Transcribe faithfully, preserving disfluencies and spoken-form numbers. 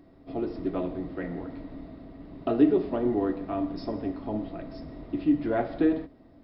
policy developing framework. A legal framework um, is something complex. If you draft it